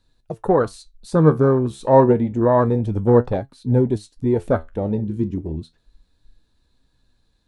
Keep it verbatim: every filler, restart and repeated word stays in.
Of course, some of those already drawn into the vortex noticed the effect on individuals.